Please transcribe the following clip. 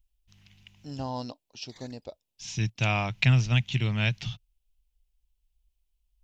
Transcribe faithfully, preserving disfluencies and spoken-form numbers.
Non, non, je connais pas. C'est à quinze vingt kilomètres